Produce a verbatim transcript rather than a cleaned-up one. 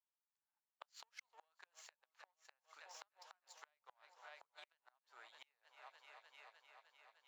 A social worker said the process could sometimes drag on for even up to a year.